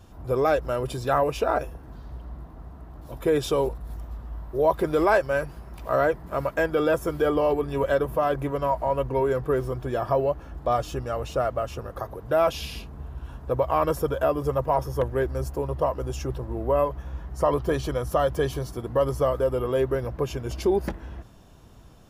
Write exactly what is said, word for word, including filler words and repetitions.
the light, man, which is Yahawashi. Okay, so walk in the light, man. All right, I'm going to end the lesson there, Lord, when you were edified, giving all honor, glory, and praise unto Yahweh, Ba'ashim Yahawashi, Ba'ashim Yakakwadash. Double honors to the elders and apostles of great millstone who taught me this truth and rule well. Salutation and citations to the brothers out there that are laboring and pushing this truth.